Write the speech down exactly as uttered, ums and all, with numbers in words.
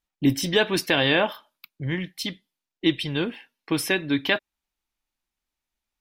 Les tibias postérieurs, multi-épineux, possèdent de quatre